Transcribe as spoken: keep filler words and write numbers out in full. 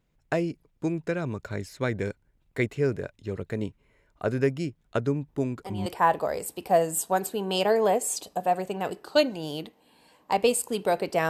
ꯑꯩ ꯄꯨꯡ ꯇꯔꯥ ꯃꯈꯥꯏ ꯁ꯭ꯋꯥꯏꯗ ꯀꯩꯊꯦꯜꯗ ꯌꯧꯔꯛꯀꯅꯤ ꯑꯗꯨꯗꯒꯤ ꯑꯗꯨꯝ ꯄꯨꯡ any of the categories because once we made our list of everything that we could need I basically broke it down